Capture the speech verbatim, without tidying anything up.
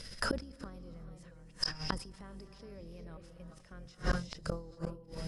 Could he find it in his heart, as he found it clearly enough in his conscience, to go away?